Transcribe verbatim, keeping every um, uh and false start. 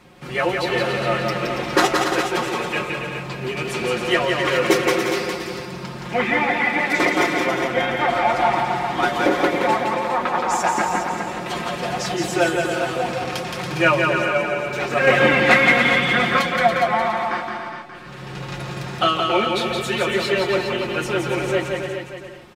了解了你们你们怎么钓鱼的？气氛了呃，我们只有一些问题，但是我们在。